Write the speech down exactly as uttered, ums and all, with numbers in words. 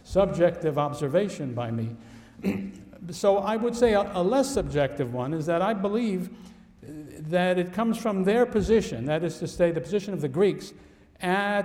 subjective observation by me. So I would say a, a less subjective one is that I believe that it comes from their position, that is to say, the position of the Greeks, at